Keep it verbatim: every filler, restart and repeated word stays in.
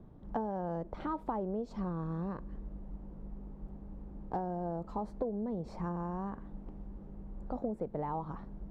เอ่อถ้าไฟไม่ช้าเอ่อคอสตูมไม่ช้าก็คงเสร็จไปแล้วอะค่ะ